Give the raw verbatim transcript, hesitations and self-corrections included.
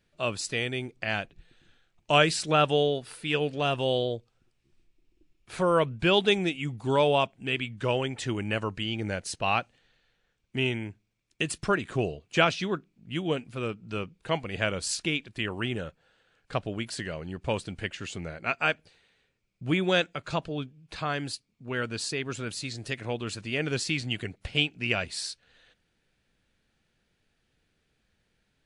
of standing at ice level, field level, for a building that you grow up maybe going to and never being in that spot. I mean, it's pretty cool. Josh, you were you went for the, the company, had a skate at the arena a couple weeks ago, and you were posting pictures from that. I, I we went a couple times where the Sabres would have season ticket holders. At the end of the season, you can paint the ice.